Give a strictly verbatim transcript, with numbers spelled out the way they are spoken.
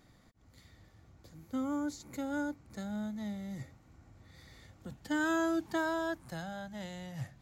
楽しかったね、また歌ったね。